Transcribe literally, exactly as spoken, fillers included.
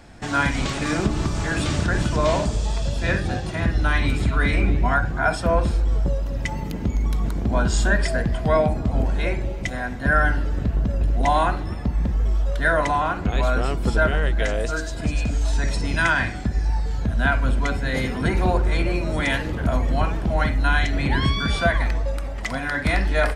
ninety-two, Pearson Crislow. Fifth at ten ninety-three. Mark Passos was sixth at twelve oh eight. And Darren Lawn, Darren Lawn nice was seventh at thirteen sixty-nine. And that was with a legal aiding wind of one point nine meters per second. Winner again, Jeff